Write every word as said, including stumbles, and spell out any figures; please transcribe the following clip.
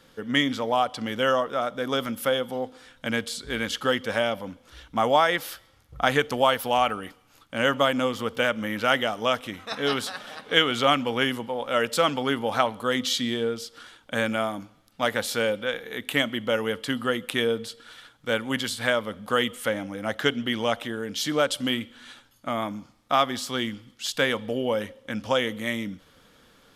It means a lot to me. They're, uh, they live in Fayetteville, and it's, and it's great to have them. My wife, I hit the wife lottery, and everybody knows what that means. I got lucky. It was, it was unbelievable. Or it's unbelievable how great she is. And um, like I said, it can't be better. We have two great kids that we just have a great family, and I couldn't be luckier. And she lets me um, obviously stay a boy and play a game.